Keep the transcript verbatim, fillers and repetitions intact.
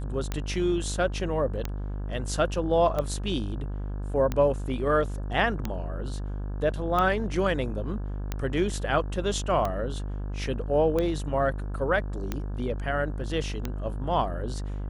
was to choose such an orbit and such a law of speed for both the Earth and Mars that a line joining them, produced out to the stars, should always mark correctly the apparent position of Mars